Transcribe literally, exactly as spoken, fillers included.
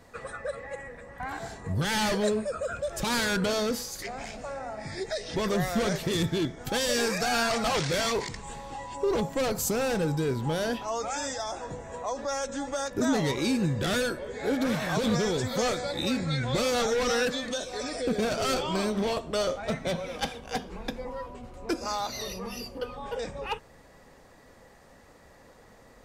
gravel, tire dust, motherfucking pants down, no doubt. Who the fuck son is this, man? Oh, gee, I'm glad you back This nigga out. eating dirt. This nigga doing fuck, eating bud water. Up, man, walked up. uh,